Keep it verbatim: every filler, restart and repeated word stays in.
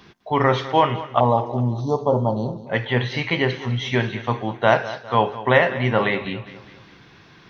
Correspon a la Comissió Permanent exercir aquelles funcions i facultats que el Ple li delegui.